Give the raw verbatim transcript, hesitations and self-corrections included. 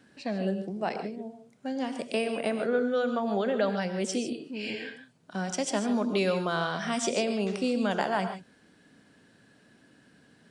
Chắc là Linh cũng vậy đúng không? Vâng ạ, thì em em vẫn luôn luôn mong muốn được đồng hành với chị. À, chắc chắn là một điều mà hai chị em mình khi mà đã là